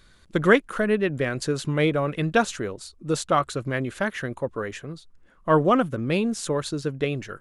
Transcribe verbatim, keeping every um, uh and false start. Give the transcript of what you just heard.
The great credit advances made on industrials, the stocks of manufacturing corporations, are one of the main sources of danger.